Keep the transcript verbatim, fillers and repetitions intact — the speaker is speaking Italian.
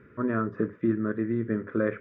Ogni anno il film rivive in flashback